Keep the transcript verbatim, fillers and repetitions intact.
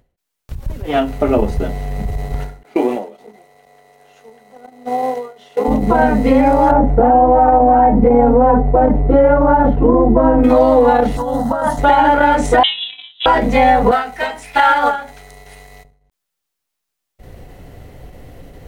Igen, пожалуйста. Шуба новая. Шуба бела, салала, дева поспела. Шуба новая, шуба старая, салала, дева как стала.